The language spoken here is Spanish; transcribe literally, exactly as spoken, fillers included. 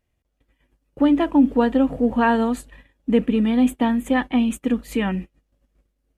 Cuenta con cuatro juzgados de primera instancia e instrucción.